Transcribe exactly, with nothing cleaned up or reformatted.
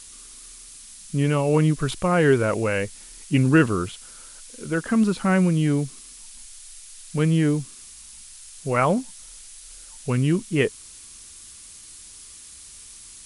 You know, when you perspire that way in rivers, there comes a time when you, when you, well, when you it.